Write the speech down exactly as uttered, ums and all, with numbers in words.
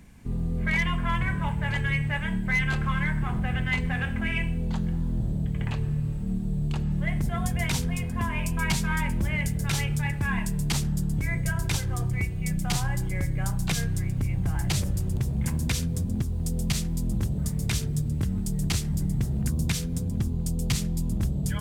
Fran O'Connor, call seven nine seven. Fran O'Connor, call seven nine seven, please. Liz Sullivan, please call eight five five. Liz, call eight five five. Jared Gosler, call three two five. Jared Gosler, three two five.